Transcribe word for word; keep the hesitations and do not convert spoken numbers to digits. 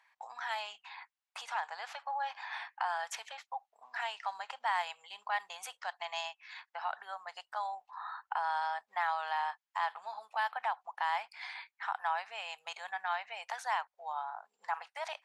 cũng hay. Thi thoảng tớ lướt Facebook ấy, uh, trên Facebook cũng hay có mấy cái bài liên quan đến dịch thuật này nè, rồi họ đưa mấy cái câu uh, nào là à đúng rồi, hôm qua có đọc một cái họ nói về mấy đứa nó nói về tác giả của Nàng Bạch Tuyết ấy,